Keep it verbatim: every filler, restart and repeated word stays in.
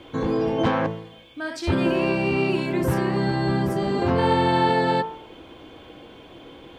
街にいるスズメ